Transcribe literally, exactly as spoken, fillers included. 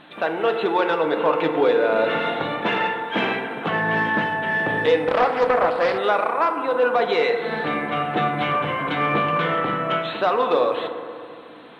Esta Nochebuena lo mejor que puedas. En Radio Terrassa, en la radio del Vallès. Saludos.